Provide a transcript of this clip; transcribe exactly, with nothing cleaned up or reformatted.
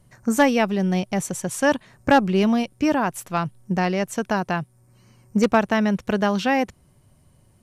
Заявленные СССР проблемы пиратства. Далее цитата. Департамент продолжает